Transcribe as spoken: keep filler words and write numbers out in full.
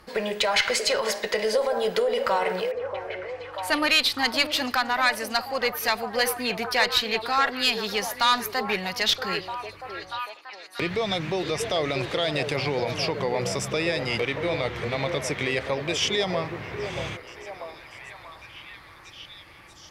ступеню тяжкості госпіталізовані до лікарні. Семирічна дівчинка наразі знаходиться в обласній дитячій лікарні. Її стан стабільно тяжкий. Ребенок был доставлен в крайне тяжелом, в шоковом состоянии. Ребенок на мотоцикле ехал без шлема.